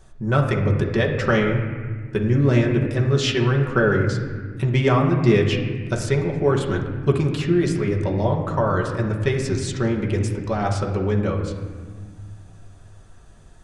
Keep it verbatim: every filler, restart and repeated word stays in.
Nothing but the dead train, the new land of endless shimmering prairies, and beyond the ditch, a single horseman looking curiously at the long cars and the faces strained against the glass of the windows.